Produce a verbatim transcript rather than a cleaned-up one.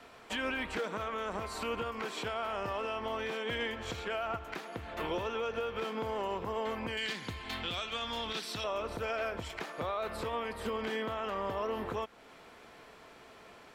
جوری که همه حسودم بشن آدمای این شهر قول بده بمونی قلبمو بسازش حتی میتونی من آروم کن